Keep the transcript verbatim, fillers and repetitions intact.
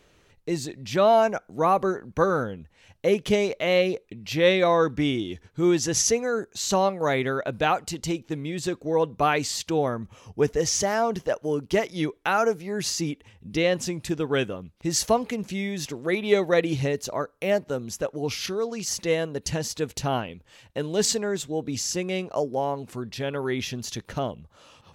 is John Robert Byrne, a k a. J R B, who is a singer-songwriter about to take the music world by storm with a sound that will get you out of your seat dancing to the rhythm. His funk-infused, radio-ready hits are anthems that will surely stand the test of time, and listeners will be singing along for generations to come.